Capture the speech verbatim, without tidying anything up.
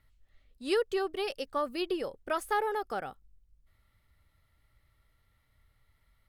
ୟୁଟ୍ୟୁବରେ ଏକ ଭିଡିଓ ପ୍ରସାରଣ କର